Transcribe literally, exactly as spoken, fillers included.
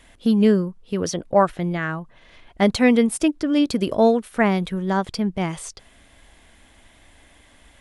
He knew he was an orphan now, and turned instinctively to the old friend who loved him best.